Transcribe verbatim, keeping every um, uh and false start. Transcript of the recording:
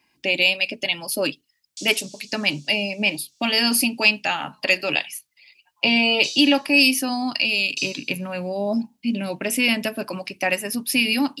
T R M que tenemos hoy. De hecho, un poquito men- eh, menos. Ponle dos cincuenta, tres dólares. Eh, y lo que hizo eh, el, el, nuevo, el nuevo presidente fue como quitar ese subsidio